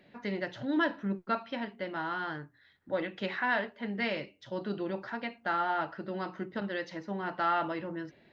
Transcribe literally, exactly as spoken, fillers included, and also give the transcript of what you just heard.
부탁드립니다. 정말 불가피할 때만 뭐 이렇게 할 텐데 저도 노력하겠다. 그동안 불편드려 죄송하다. 뭐 이러면서